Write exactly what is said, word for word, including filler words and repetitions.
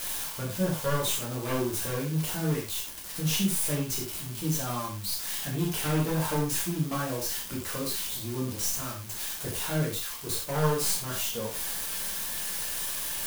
when her horse ran away with her in the carriage, and she fainted in his arms, and he carried her home three miles because, you understand, the carriage was all smashed up.